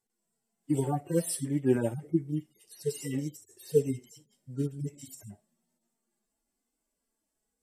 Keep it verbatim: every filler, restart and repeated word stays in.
Il remplace celui de la République socialiste soviétique d'Ouzbékistan.